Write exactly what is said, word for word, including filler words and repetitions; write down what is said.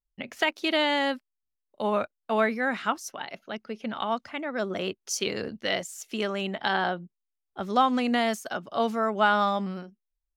an executive, or or you're a housewife. Like we can all kind of relate to this feeling of of loneliness, of overwhelm,